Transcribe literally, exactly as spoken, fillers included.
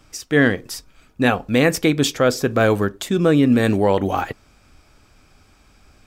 experience. Now, Manscaped is trusted by over two million men worldwide.